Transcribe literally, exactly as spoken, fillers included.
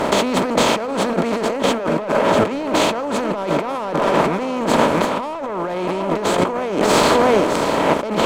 she's been chosen to be this instrument, but being chosen by God means tolerating disgrace. And